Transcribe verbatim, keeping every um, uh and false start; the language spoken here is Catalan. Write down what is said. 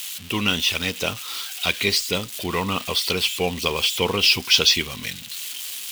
D'una enxaneta, aquesta corona els tres poms de les torres successivament.